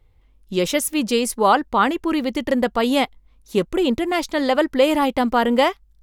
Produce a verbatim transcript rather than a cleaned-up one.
யஷஸ்வி ஜெய்ஸ்வால் பானிபூரி வித்துட்டு இருந்த பையன் எப்படி இன்டர்நேஷனல் லெவல் பிளேயர் ஆயிட்டான் பாருங்க!